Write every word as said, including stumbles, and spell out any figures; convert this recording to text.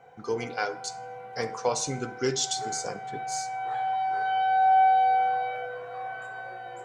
going out and crossing the bridge to the sandpits.